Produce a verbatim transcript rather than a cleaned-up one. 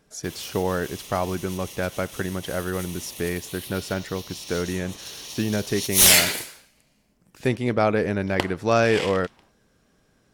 It's short. It's probably been looked at by pretty much everyone in the space. There's no central custodian. So, you know, taking, uh, thinking about it in a negative light or